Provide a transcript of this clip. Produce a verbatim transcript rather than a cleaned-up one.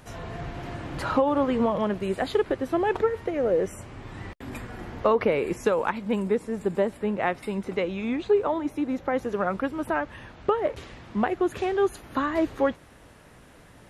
Totally want one of these. I should have put this on my birthday list. Okay, so I think this is the best thing I've seen today. You usually only see these prices around Christmas time, but Michael's candles, five for